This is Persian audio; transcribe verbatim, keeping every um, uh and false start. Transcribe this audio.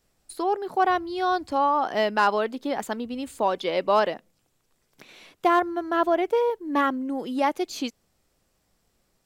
سر میخورن میان تا مواردی که اصلا میبینیم فاجعه باره. در موارد ممنوعیت چیز